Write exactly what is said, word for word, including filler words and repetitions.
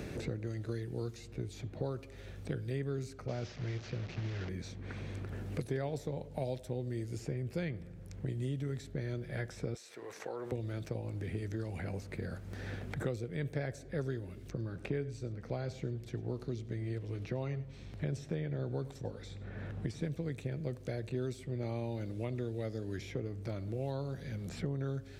are doing great works to support their neighbors, classmates, and communities. But they also all told me the same thing. We need to expand access to affordable mental and behavioral health care because it impacts everyone, from our kids in the classroom to workers being able to join and stay in our workforce. We simply can't look back years from now and wonder whether we should have done more and sooner